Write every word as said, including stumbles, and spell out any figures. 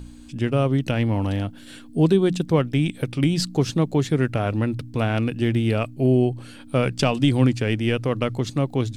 ਜਿਹੜਾ ਵੀ ਟਾਈਮ ਆਉਣਾ ਆ ਉਹਦੇ ਵਿੱਚ ਤੁਹਾਡੀ ਐਟਲੀਸਟ ਕੁਛ ਨਾ ਕੁਛ ਰਿਟਾਇਰਮੈਂਟ ਪਲਾਨ ਜਿਹੜੀ ਆ ਉਹ ਚੱਲਦੀ ਹੋਣੀ ਚਾਹੀਦੀ ਆ। ਤੁਹਾਡਾ ਕੁਛ ਨਾ ਕੁਛ